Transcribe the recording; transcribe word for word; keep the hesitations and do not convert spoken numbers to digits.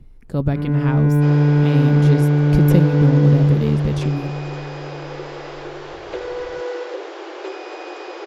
go back in the house and just continue doing whatever it is that you need.